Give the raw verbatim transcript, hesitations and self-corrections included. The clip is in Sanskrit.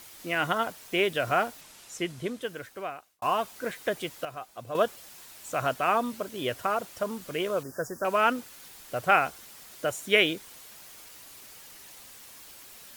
राज्ञ्याः तेजः सिद्धिं च दृष्ट्वा आकृष्टचित्तः अभवत्। सः तां प्रति यथार्थं प्रेम विकसितवान् तथा तस्यै